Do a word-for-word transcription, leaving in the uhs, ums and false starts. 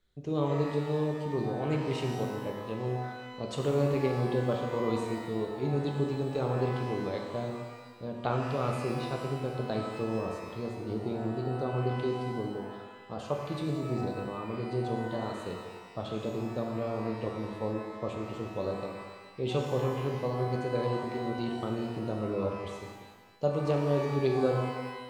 কিন্তু আমাদের জন্য কি বলবো অনেক বেশি ইম্পর্টেন্ট লাগে। যেমন আ ছোটবেলা থেকে এই নদীটার পাশে বড় হইছি। তো এই নদীর প্রতি কিন্তু আমাদের কি বলবো একটা আ টান তো আছেই, সাথে কিন্তু একটা দায়িত্বও আছে। ঠিক আছে? যেহেতু এই নদী কিন্তু আমাদেরকে কি বলবো আ সবকিছু কিন্তু বুঝায়। যেন আমাদের যে জমিটা আছে পাশে, এটাতে কিন্তু আমরা অনেক রকমের ফল ফসল-টসল ফলাইতাম। এইসব ফসল-টসল ফলানোর ক্ষেত্রে দেখা যেত কি নদীর পানি কিন্তু আমরা ব্যবহার করছি। তারপর যে আমরা কিন্তু রেগুলার